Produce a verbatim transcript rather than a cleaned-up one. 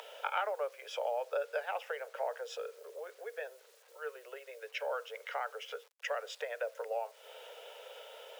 I don't know if you saw, the, the House Freedom Caucus, uh, we, we've been really leading the charge in Congress to try to stand up for law